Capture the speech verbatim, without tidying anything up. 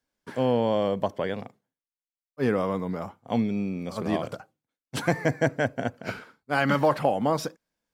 Och buttpluggarna. Och i röven om jag, om jag skulle ha det. Nej, men vart har man sig?